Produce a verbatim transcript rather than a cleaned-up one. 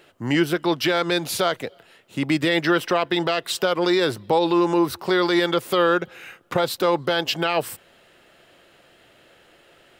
Musical Gem in second. He Be Dangerous dropping back steadily as Bolu moves clearly into third. Presto Bench now